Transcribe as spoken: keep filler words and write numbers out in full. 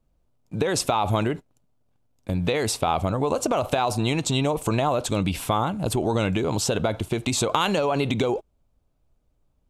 There's five hundred. And there's five hundred. Well, that's about one thousand units. And you know what? For now, that's going to be fine. That's what we're going to do. I'm going to set it back to fifty. So I know I need to go